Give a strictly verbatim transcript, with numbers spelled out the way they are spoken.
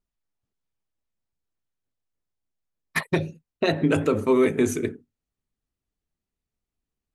No, tampoco ese.